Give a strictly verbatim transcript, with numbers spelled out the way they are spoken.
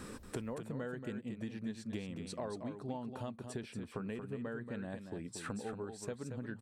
The North American Indigenous Games are a week-long competition for Native American athletes from over seven hundred